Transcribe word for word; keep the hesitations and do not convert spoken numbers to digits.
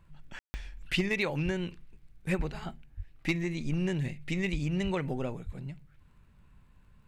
비늘이 없는 회보다 비늘이 있는 회, 비늘이 있는 걸 먹으라고 했거든요.